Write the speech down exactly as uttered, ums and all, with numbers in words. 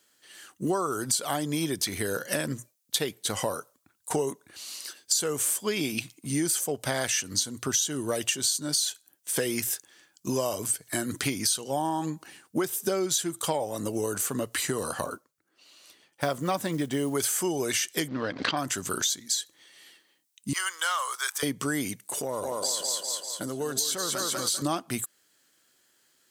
Words I needed to hear and take to heart. Quote, "So flee youthful passions and pursue righteousness, faith, love, and peace, along with those who call on the Lord from a pure heart. Have nothing to do with foolish, ignorant controversies. You know that they breed quarrels, and the Lord's servants must not be